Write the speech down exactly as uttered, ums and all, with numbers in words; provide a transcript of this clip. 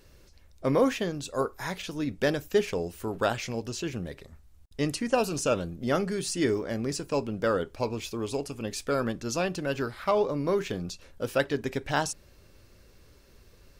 Emotions are actually beneficial for rational decision-making. In two thousand seven, Youngoo Siu and Lisa Feldman Barrett published the results of an experiment designed to measure how emotions affected the capacity